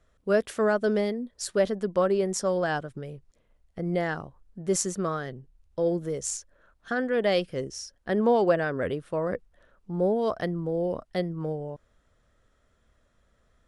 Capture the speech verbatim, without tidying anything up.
Worked for other men, sweated the body and soul out of me. And now, this is mine. All this. Hundred acres, and more when I'm ready for it. More and more and more.